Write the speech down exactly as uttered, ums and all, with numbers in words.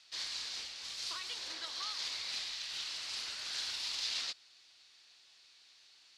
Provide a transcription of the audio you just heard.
Finding through the hull.